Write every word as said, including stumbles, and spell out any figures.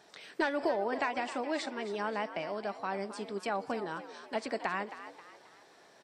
那如果我问大家说，为什么你要来北欧的华人基督教会呢？那这个答案